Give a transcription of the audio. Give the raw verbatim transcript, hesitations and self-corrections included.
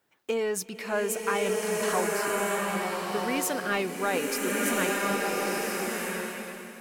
is because I am compelled to. The reason I write, the reason I